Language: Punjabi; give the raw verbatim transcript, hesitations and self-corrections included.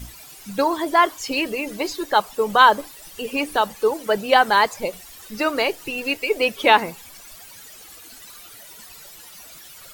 ਦੋ ਹਜ਼ਾਰ ਛੇ ਦੇ ਵਿਸ਼ਵ ਕੱਪ ਤੋਂ ਬਾਅਦ ਇਹ ਸਭ ਤੋਂ ਵਧੀਆ ਮੈਚ ਹੈ ਜੋ ਮੈਂ ਟੀਵੀ 'ਤੇ ਦੇਖਿਆ ਹੈ।